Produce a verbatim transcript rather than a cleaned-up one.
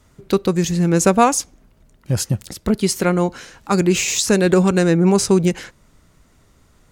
toto vyřizujeme za vás. Jasně. S protistranou a když se nedohodneme mimosoudně,